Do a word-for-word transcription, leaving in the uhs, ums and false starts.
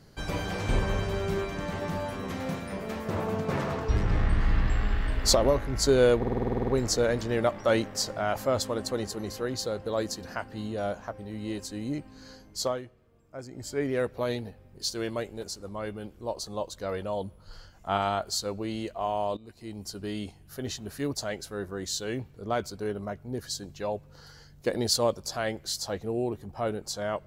So welcome to Winter Engineering Update, uh, first one of twenty twenty-three, so belated happy uh, happy new year to you. So as you can see, the aeroplane is still in maintenance at the moment, lots and lots going on. Uh, so we are looking to be finishing the fuel tanks very, very soon. The lads are doing a magnificent job, getting inside the tanks, taking all the components out,